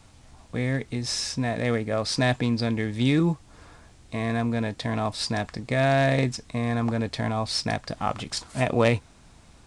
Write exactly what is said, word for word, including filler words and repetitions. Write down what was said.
Where is snap? There we go. Snapping's under view. And I'm going to turn off snap to guides. And I'm going to turn off snap to objects. That way